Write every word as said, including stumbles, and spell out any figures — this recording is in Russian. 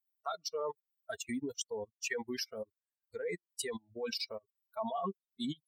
Также очевидно, что чем выше грейд, тем больше команд и